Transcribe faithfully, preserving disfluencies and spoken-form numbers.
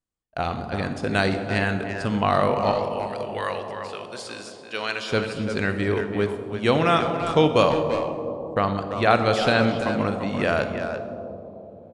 um, again tonight and tomorrow all over the world. So this is Joanna Shebson's interview with Yona Kobo from Yad Vashem, from one of the uh,